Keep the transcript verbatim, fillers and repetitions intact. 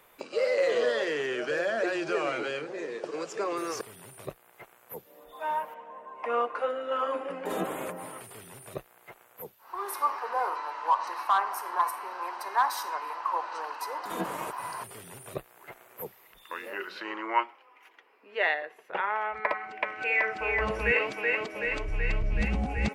Yeah. Hey, man. How you doing, baby? Yeah. What's going on? Your cologne. Who's well known in what defines him as being internationally incorporated? Are you here to see anyone? Yes, um, here for